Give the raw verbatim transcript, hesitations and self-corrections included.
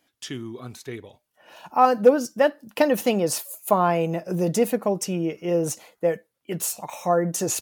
too unstable? Uh, those that kind of thing is fine. The difficulty is that it's hard to